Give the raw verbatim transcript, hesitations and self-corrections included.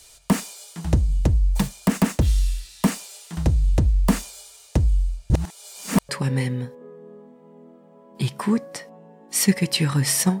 Toi-même. Écoute ce que tu ressens